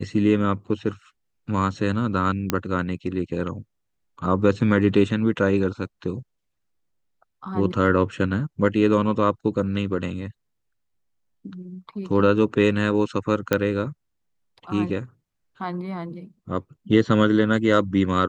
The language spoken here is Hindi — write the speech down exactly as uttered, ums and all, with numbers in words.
इसीलिए मैं आपको सिर्फ वहां से है ना ध्यान भटकाने के लिए कह रहा हूँ। आप वैसे मेडिटेशन भी ट्राई कर सकते हो, हाँ वो जी। थर्ड ऑप्शन है, बट ये दोनों तो आपको करने ही पड़ेंगे। हम्म, ठीक है। थोड़ा जो पेन है वो सफर करेगा, हाँ। ठीक है। हाँ जी हाँ जी। आप ये समझ लेना कि आप बीमार